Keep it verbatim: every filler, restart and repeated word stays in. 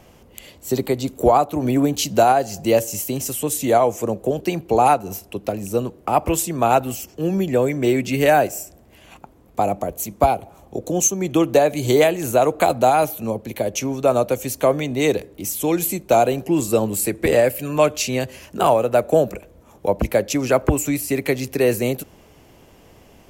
Cerca de quatro mil entidades de assistência social foram contempladas, totalizando aproximados um milhão e meio de reais. Para participar, o consumidor deve realizar o cadastro no aplicativo da Nota Fiscal Mineira e solicitar a inclusão do C P F na notinha na hora da compra. O aplicativo já possui cerca de trezentos